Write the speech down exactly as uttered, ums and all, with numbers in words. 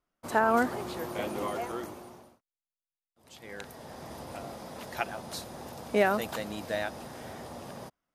Tower. And to our crew. Chair uh, cutouts. Yeah. I think they need that.